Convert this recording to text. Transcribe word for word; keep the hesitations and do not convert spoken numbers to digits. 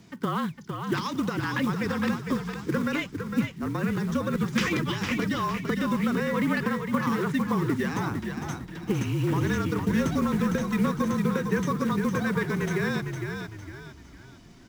ಯಾವ್ದು ಮಗನೇ ಕುಡಿಯೋಕ್ಕೂ ನನ್ ದುಡ್ಡೆ ತಿನ್ನೋಕ್ಕೂ ನನ್ ದುಡ್ಡೆ ದೇಪಕ್ಕೂ ನನ್ ದುಡ್ಡೇನೆ ಬೇಕಾ ನಿನ್ಗೆ?